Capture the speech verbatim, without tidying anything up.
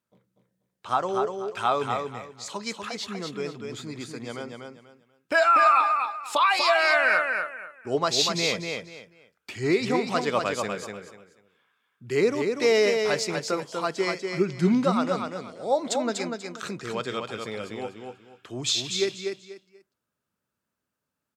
바로, 바로 다음에, 다음에 서기 팔십 년도에는 무슨 일이 있었냐면 파이어! 로마 시내에 대형 화재가 발생했어요. 네로 때 발생했던 화재를 능가하는 엄청나게 큰 대화재가 발생해가지고 도시의